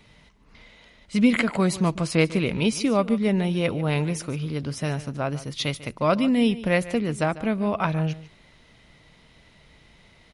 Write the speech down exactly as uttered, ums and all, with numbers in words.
Zbirka koju smo posvetili emisiju objavljena je u Engleskoj hiljadu sedamsto dvadeset šeste. godine i predstavlja zapravo aranžman